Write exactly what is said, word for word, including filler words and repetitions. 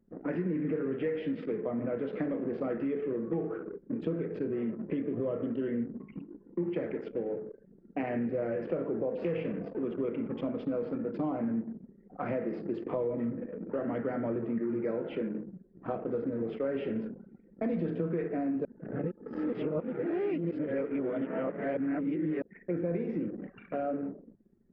I didn't even get a rejection slip. I mean, I just came up with this idea for a book and took it to the people who I've been doing book jackets for. And uh, it's a fellow called Bob Sessions, who was working for Thomas Nelson at the time. And I had this, this poem, my grandma lived in Gooley Gulch, and half a dozen illustrations. And he just took it and... Uh, it was that easy. Um,